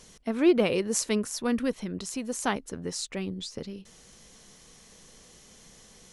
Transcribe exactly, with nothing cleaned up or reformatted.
Every day the Sphinx went with him to see the sights of this strange city.